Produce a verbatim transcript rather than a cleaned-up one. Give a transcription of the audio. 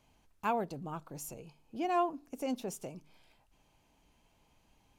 Our democracy. You know, it's interesting.